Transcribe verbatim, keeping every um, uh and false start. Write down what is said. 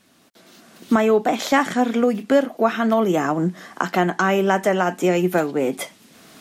Mae o bellach ar lwybr gwahanol iawn ac yn ailadeiladu ei fywyd.